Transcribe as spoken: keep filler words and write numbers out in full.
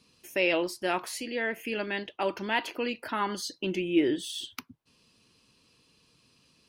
fails, the auxiliary filament automatically comes into use.